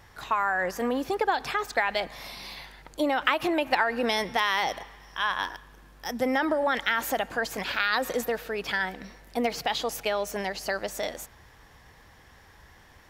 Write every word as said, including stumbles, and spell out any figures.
cars. And when you think about TaskRabbit, you know, I can make the argument that uh, the number one asset a person has is their free time and their special skills and their services.